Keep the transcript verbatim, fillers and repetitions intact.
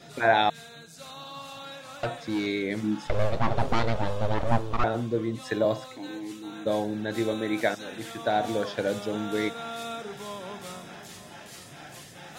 infatti quando vinse l'Oscar da un nativo americano a rifiutarlo c'era John Wayne